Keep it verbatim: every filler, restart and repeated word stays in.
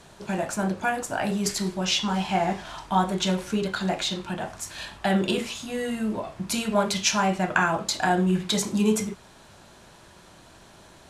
products. Now the products that I use to wash my hair are the Jofrida collection products. Um, if you do want to try them out, um, you just you need to be